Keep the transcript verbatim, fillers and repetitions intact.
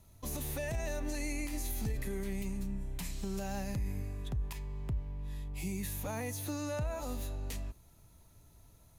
The family's flickering light, he fights for love.